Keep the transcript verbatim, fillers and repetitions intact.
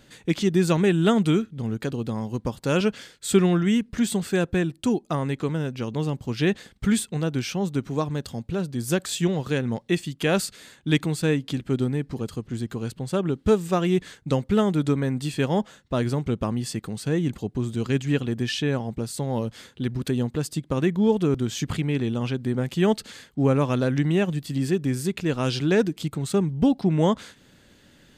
et qui est désormais l'un d'eux dans le cadre d'un reportage. Selon lui, plus on fait appel tôt à un éco-manager dans un projet, plus on a de chances de pouvoir mettre en place des actions réellement efficaces. Les conseils qu'il peut donner pour être plus éco-responsable peuvent varier dans plein de domaines différents. Par exemple, parmi ses conseils, il propose de réduire les déchets en remplaçant euh, les bouteilles en plastique par des gourdes, de supprimer les lingettes démaquillantes, ou alors à la lumière d'utiliser des éclairages L E D qui consomment beaucoup moins.